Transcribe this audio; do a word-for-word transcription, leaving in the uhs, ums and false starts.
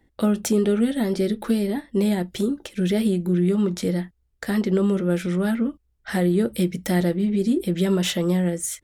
Orutindo rw'erangi erikwera n'eya pink ruri ahaiguru y'omugyera kandi n'omu rubaju rwarwo hariyo ebitaara bibiri eby'amashanyarazi.